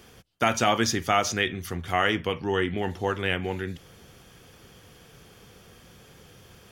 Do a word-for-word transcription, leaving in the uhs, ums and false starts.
That's obviously fascinating from Carrie, but Rory, more importantly, I'm wondering,